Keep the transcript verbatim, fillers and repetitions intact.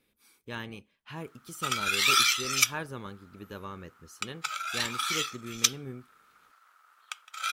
Yani her iki senaryoda işlerin her zamanki gibi devam etmesinin, yani sürekli büyümenin mümkün